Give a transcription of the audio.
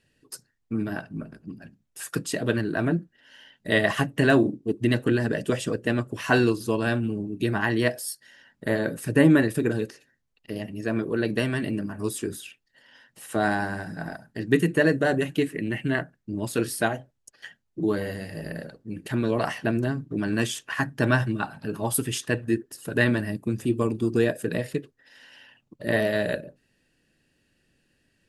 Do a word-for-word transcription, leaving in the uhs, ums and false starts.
ما ما ما تفقدش ابدا الامل. آه، حتى لو الدنيا كلها بقت وحشه قدامك وحل الظلام وجه معاه اليأس، آه، فدايما الفجر هيطلع. يعني زي ما بيقول لك دايما ان مع العسر يسر. فالبيت التالت بقى بيحكي في ان احنا نواصل السعي و- ونكمل ورا احلامنا، وملناش حتى مهما العواصف اشتدت فدايما هيكون في برضه ضياء في الاخر. آه،